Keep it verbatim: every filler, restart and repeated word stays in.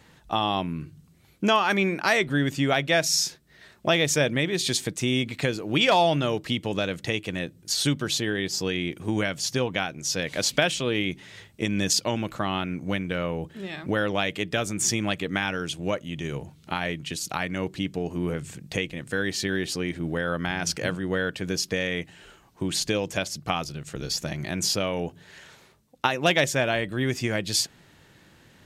Um, no, I mean, I agree with you. I guess, like I said, maybe it's just fatigue because we all know people that have taken it super seriously who have still gotten sick, especially in this Omicron window yeah. where, like, it doesn't seem like it matters what you do. I just I know people who have taken it very seriously, who wear a mask mm-hmm. everywhere to this day, who still tested positive for this thing. And so, I like I said, I agree with you. I just